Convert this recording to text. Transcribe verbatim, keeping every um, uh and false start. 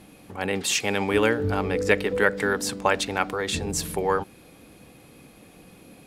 My name's Shannon Wheeler. I'm Executive Director of Supply Chain Operations for